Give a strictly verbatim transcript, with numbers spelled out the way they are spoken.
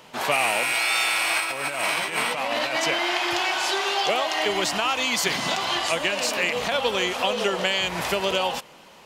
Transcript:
Fouled. Or no, didn't foul. That's it. Well, it was not easy against a heavily undermanned Philadelphia.